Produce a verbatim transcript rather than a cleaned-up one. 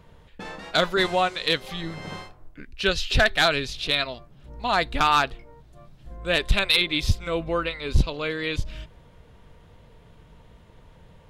Everyone, if you just check out his channel, my god, that ten eighty snowboarding is hilarious.